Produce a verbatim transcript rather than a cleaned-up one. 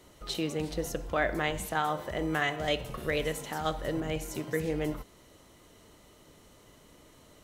Choosing to support myself in my like greatest health and my superhuman